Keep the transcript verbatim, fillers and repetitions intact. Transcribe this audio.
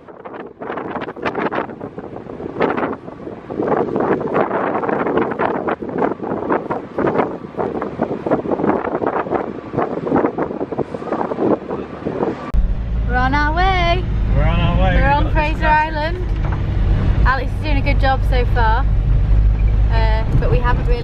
We're on our way. We're on our way. We're on Fraser Island. Alex is doing a good job so far, uh, but we haven't really